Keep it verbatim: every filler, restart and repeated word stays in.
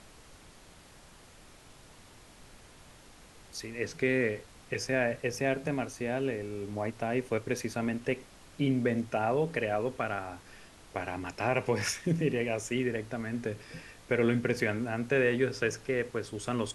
Sí, es que ese, ese arte marcial, el Muay Thai, fue precisamente inventado, creado para, para matar, pues diría así directamente. Pero lo impresionante de ellos es que pues usan los